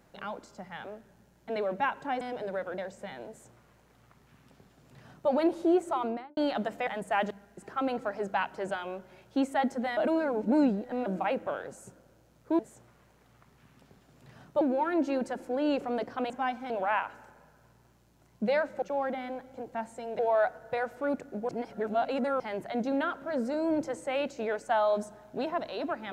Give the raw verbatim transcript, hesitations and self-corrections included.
out to him, and they were baptized in the river, their sins. But when he saw many of the Pharisees and Sadducees coming for his baptism, he said to them, "Who are we and the vipers? Who?" But warned you to flee from the coming by him wrath. Therefore, Jordan, confessing, or bear fruit, either repentance, and do not presume to say to yourselves, we have Abraham